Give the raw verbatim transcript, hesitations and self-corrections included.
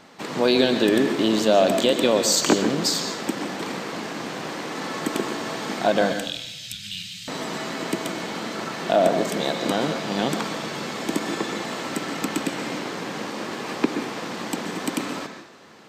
what you're going to do is uh, get your skins. I don't uh, with me at the moment, hang on.